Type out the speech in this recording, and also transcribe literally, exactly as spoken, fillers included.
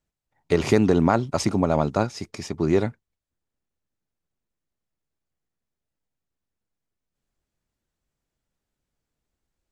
El gen del mal, así como la maldad, si es que se pudiera.